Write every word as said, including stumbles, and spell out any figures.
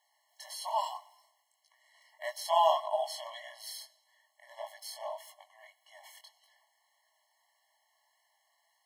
to song. And song also is, in and of itself, a great gift.